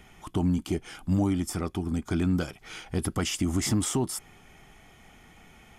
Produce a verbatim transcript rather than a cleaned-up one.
в томнике «Мой литературный календарь». Это почти восемьсот